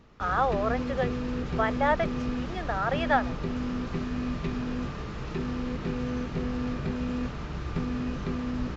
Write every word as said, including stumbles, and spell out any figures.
ആ ഓറഞ്ചുകൾ വല്ലാതെ ചീഞ്ഞു നാറിയതാണ്.